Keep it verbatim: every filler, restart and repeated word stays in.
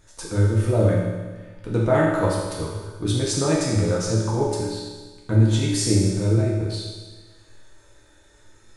to overflowing, but the Barrack Hospital was Miss Nightingale's headquarters and the chief scene of her labours.